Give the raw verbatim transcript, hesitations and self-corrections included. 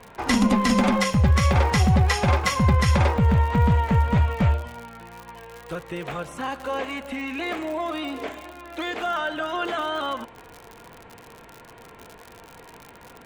तते भरसा करिथिली मुई तुई गालू लव